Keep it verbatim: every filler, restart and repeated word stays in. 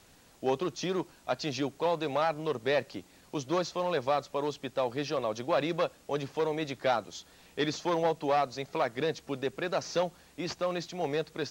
O outro tiro atingiu Claudemar Norberg. Os dois foram levados para o Hospital Regional de Guariba, onde foram medicados. Eles foram autuados em flagrante por depredação e estão neste momento prestando